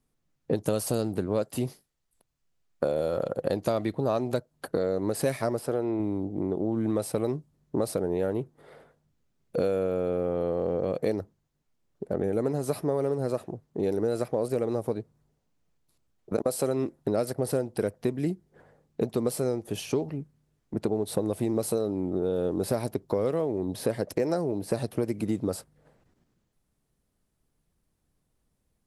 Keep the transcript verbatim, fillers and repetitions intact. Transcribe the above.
انت مثلا دلوقتي آه، انت بيكون عندك آه، مساحة مثلا، نقول مثلا مثلا يعني آه، هنا، يعني لا منها زحمة ولا منها زحمة، يعني لا منها زحمة قصدي ولا منها فاضية. ده مثلا انا عايزك مثلا ترتب لي، انتوا مثلا في الشغل بتبقوا متصنفين مثلا آه، مساحة القاهرة ومساحة هنا ومساحة ولاد الجديد مثلا.